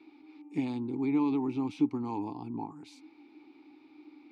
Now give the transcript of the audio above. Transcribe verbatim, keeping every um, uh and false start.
And we know there was no supernova on Mars.